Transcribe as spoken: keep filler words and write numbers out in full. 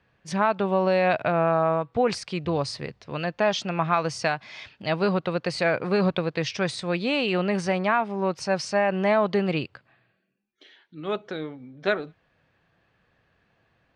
Згадували е, польський досвід. Вони теж намагалися виготовитися, виготовити щось своє, і у них зайняло це все не один рік. Ну от,